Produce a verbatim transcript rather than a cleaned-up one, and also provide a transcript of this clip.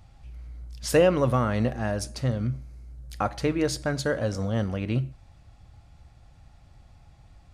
Sam Levine as Tim, Octavia Spencer as Landlady,